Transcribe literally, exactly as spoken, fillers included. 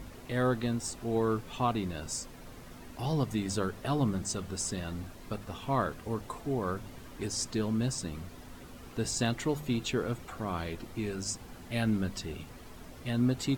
arrogance, or haughtiness. All of these are elements of the sin, but the heart, or core, is still missing. The central feature of pride is enmity. Enmity